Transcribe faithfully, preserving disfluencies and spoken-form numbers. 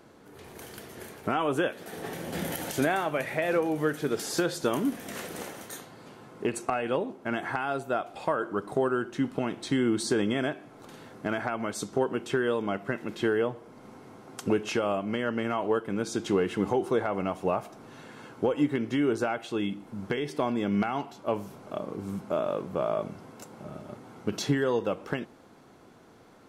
And that was it. So now if I head over to the system, it's idle and it has that part, Recorder two point two, sitting in it. And I have my support material and my print material, which uh, may or may not work in this situation. We hopefully have enough left. What you can do is actually, based on the amount of, of, of um, uh, material the print